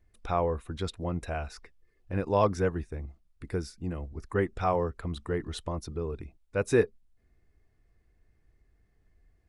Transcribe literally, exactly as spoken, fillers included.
power for just one task, and it logs everything because, you know, with great power comes great responsibility. That's it.